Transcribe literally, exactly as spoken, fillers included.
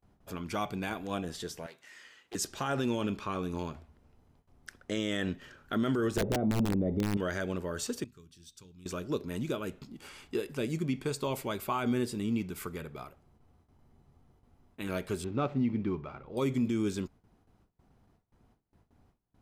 and I'm dropping that one. It's just like, it's piling on and piling on. And I remember it was at that moment in that game where I had one of our assistant coaches told me, he's like, look, man, you got like, like you could be pissed off for like five minutes and then you need to forget about it. And like, cause there's nothing you can do about it. All you can do is improve.